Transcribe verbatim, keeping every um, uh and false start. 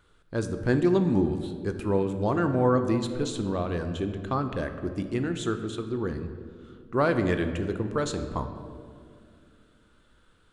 As the pendulum moves, it throws one or more of these piston rod ends into contact with the inner surface of the ring, driving it into the compressing pump.